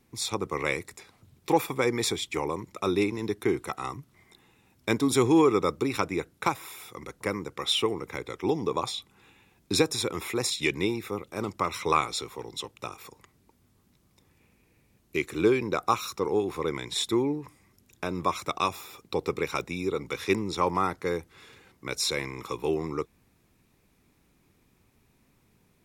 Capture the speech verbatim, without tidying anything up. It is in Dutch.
ons hadden bereikt, troffen wij missus Jolland alleen in de keuken aan. En toen ze hoorde dat brigadier Cuff een bekende persoonlijkheid uit Londen was, zette ze een fles jenever en een paar glazen voor ons op tafel. Ik leunde achterover in mijn stoel en wachtte af tot de brigadier een begin zou maken met zijn gewoonlijk